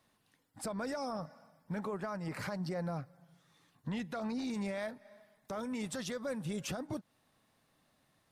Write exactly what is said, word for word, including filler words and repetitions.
怎么样能够让你看见呢？你等一年，等你这些问题全部